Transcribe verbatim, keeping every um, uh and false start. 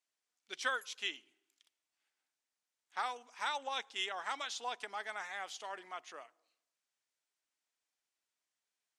The church key. How, how lucky or how much luck am I going to have starting my truck?